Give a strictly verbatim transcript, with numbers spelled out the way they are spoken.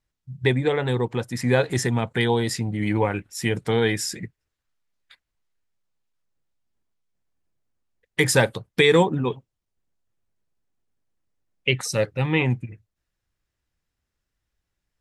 Debido a la neuroplasticidad, ese mapeo es individual, ¿cierto? Es eh, exacto, pero lo exactamente.